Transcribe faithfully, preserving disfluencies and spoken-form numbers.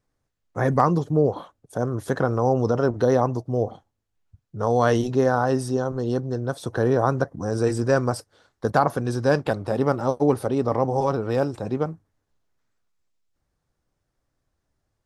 هيبقى عنده طموح. فاهم الفكرة؟ ان هو مدرب جاي عنده طموح، ان هو هيجي عايز يعمل يبني لنفسه كارير. عندك زي زيدان مثلا. انت تعرف ان زيدان كان تقريبا اول فريق دربه هو الريال تقريبا.